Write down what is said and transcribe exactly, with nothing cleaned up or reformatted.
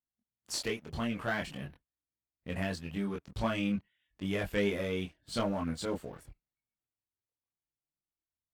state the plane crashed in. It has to do with the plane, the F A A, so on and so forth.